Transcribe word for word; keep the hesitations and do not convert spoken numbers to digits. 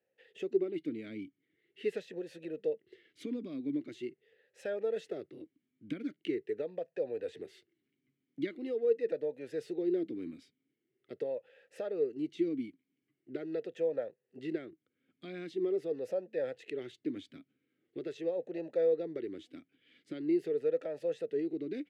職場の人に会い、久しぶりすぎるとその場をごまかし、さよならした後、誰だっけって頑張って思い出します。逆に覚えていた同級生すごいなと思います。あと、去る日曜日、旦那と長男、次男、綾橋マラソンの さんてんはちキロ走ってました。私は送り迎えを頑張りました。さんにんそれぞれ完走したということで、